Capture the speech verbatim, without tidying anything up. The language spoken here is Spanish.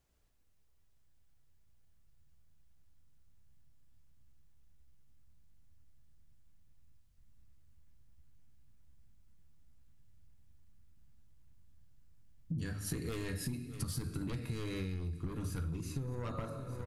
Ya, sí, eh, sí, entonces tendrías que incluir un servicio aparte.